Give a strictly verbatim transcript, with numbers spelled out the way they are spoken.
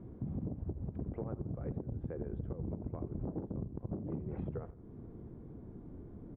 plywood bases are set as twelve mil plywood. So I'm using extra